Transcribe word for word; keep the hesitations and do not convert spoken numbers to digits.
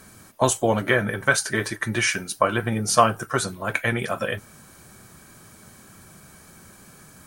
Osborn again investigated conditions by living inside the prison like any other inmate.